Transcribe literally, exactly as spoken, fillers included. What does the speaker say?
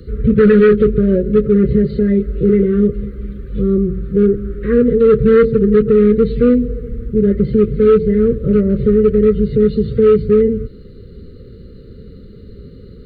People who work at the nuclear test site in and out. Um, we're adamantly opposed to the nuclear industry. We'd like to see it phased out, other alternative energy sources phased in.